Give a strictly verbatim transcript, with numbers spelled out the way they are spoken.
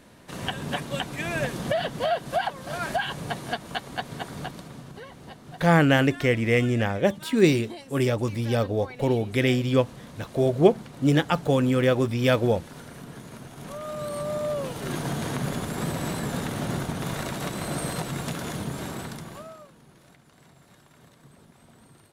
Kana nĩ kerire nyina gatiũĩ ũrĩa gũthiagwo kũrũngĩrĩirio na koguo nyina akonio ũrĩa gũthiagwo.